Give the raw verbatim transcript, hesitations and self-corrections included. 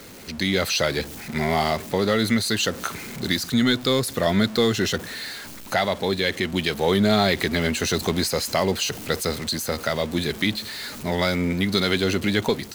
Vždy a všade. No a povedali sme si, však riskneme to, správme to, že však káva pôjde, aj keď bude vojna, aj keď neviem, čo všetko by sa stalo, však predsa vždy sa káva bude piť, no len nikto nevedel, že príde COVID.